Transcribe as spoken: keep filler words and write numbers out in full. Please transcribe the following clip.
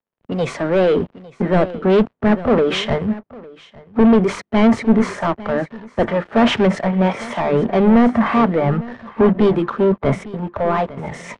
In his array, without great preparation, we may dispense with the supper, but refreshments are necessary, and not to have them would be the greatest impoliteness.